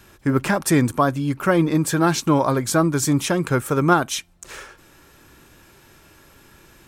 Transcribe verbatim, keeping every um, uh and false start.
who were captained by the Ukraine international Alexander Zinchenko for the match.